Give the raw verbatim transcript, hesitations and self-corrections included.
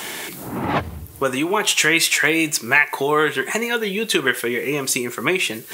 Whether you watch Trace Trades, Matt Kors, or any other YouTuber for your A M C information,